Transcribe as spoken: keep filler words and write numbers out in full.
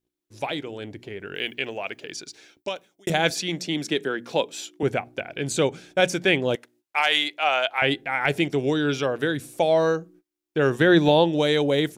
vital indicator in, in a lot of cases. But we have seen teams get very close without that. And so that's the thing. Like, I uh, I I think the Warriors are very far, they're a very long way away from